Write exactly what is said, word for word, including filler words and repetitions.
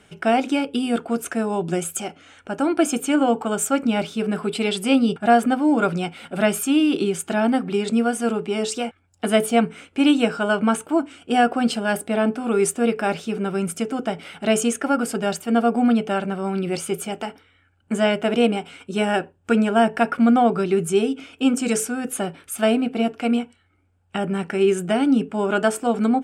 Калья и Иркутской области. Потом посетила около сотни архивных учреждений разного уровня в России и странах ближнего зарубежья. Затем переехала в Москву и окончила аспирантуру историко-архивного института Российского государственного гуманитарного университета. За это время я поняла, как много людей интересуются своими предками. Однако изданий по родословному